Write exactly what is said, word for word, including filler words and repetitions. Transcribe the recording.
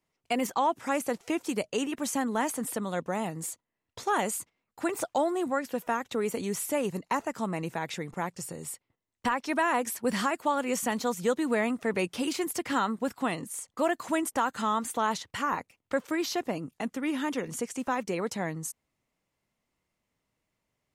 And is all priced at fifty to eighty percent less than similar brands. Plus, Quince only works with factories that use safe and ethical manufacturing practices. Pack your bags with high-quality essentials you'll be wearing for vacations to come with Quince. Go to quince.com slash pack for free shipping and three sixty-five day returns.